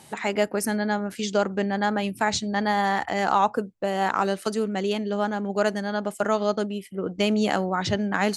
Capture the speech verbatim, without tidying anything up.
حاجة كويسة، ان انا ما فيش ضرب، ان انا ما ينفعش ان انا آه، اعاقب آه، على الفاضي والمليان، اللي هو انا مجرد ان انا بفرغ غضبي في اللي قدامي او عشان عيل